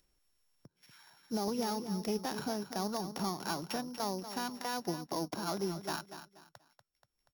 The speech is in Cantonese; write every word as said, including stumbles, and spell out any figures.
老友唔記得去九龍塘牛津道參加緩步跑練習